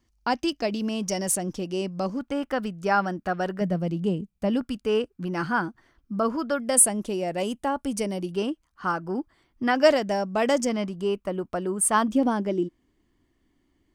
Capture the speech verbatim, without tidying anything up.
ಅತಿ ಕಡಿಮೆ ಜನಸಂಖ್ಯೆಗೆ ಬಹುತೇಕ ವಿದ್ಯಾವಂತ ವರ್ಗದವರಿಗೆ ತಲುಪಿತೇ ವಿನಃ ಬಹುದೊಡ್ಡ ಸಂಖ್ಯೆಯ ರೈತಾಪಿ ಜನರಿಗೆ ಹಾಗೂ ನಗರದ ಬಡ ಜನರಿಗೆ ತಲುಪಲು ಸಾಧ್ಯವಾಗಲಿ.